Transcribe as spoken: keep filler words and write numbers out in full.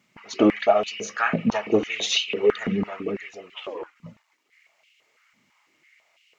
Stormy clouds in the sky, Jacko wished he would have remembered his own throw.